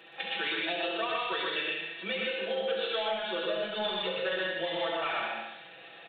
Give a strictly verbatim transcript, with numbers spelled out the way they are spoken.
And the frost breaks it to make it a little bit stronger so it doesn't go and get bent one more time.